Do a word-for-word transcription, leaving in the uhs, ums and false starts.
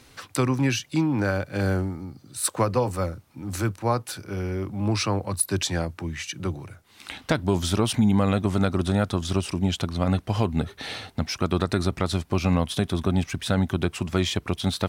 to również inne składowe wypłat muszą od stycznia pójść do góry. Tak, bo wzrost minimalnego wynagrodzenia to wzrost również tak zwanych pochodnych. Na przykład dodatek za pracę w porze nocnej to zgodnie z przepisami kodeksu dwadzieścia procent stawki